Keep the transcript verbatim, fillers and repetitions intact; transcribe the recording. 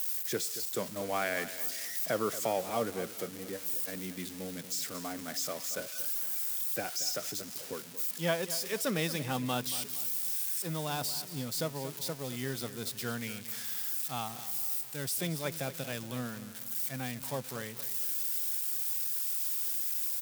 just, just don't know why I ever fall out of it, but maybe I need these moments to remind myself that that stuff is important. Yeah, it's it's amazing how much in the last, you know, several several years of this journey, uh, there's things like that that I learn and I incorporate.